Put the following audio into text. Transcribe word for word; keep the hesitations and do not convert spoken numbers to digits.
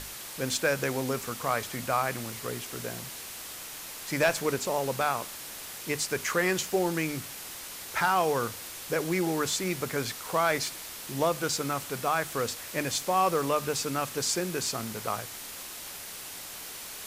But instead, they will live for Christ, who died and was raised for them. See, that's what it's all about. It's the transforming power that we will receive because Christ loved us enough to die for us, and His Father loved us enough to send His Son to die.